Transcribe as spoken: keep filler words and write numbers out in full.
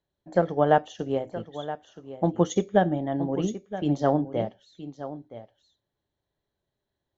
els Wallabs soviètics, on possiblement en morí fins a un terç.